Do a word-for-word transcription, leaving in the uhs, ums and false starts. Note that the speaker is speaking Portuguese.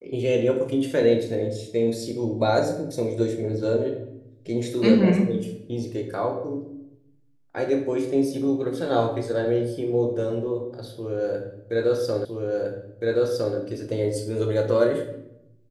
Engenharia é um pouquinho diferente, né? A gente tem um ciclo básico, que são os dois primeiros anos, que a gente estuda Uhum. basicamente física e cálculo. Aí depois tem ciclo profissional, que você vai meio que moldando a sua graduação, né? Sua graduação, né? Porque você tem as disciplinas obrigatórias,